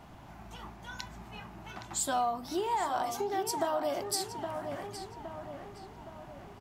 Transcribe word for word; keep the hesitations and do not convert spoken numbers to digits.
So yeah, so, I think that's yeah, about it. That's about it.